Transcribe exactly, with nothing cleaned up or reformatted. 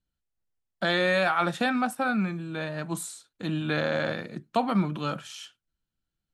آه علشان مثلا ال- بص ال- الطبع ما بيتغيرش.